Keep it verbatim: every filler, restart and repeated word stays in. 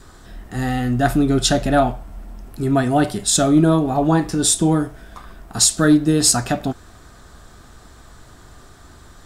and definitely go check it out. You might like it. So, you know, I went to the store, I sprayed this, I kept on